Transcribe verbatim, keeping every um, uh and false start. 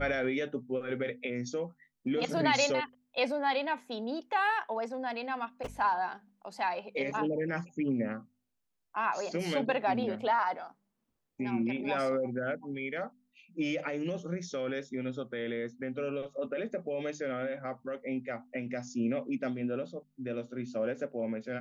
maravilla tú poder ver eso. Los ¿Es una arena, ¿Es una arena finita o es una arena más pesada? O sea, es, es, es más... una arena fina. Ah, oye, súper Caribe, claro. Sí, no, la verdad, mira. Y hay unos resorts y unos hoteles. Dentro de los hoteles te puedo mencionar el Hard Rock en, ca- en Casino, y también de los, de los resorts te puedo mencionar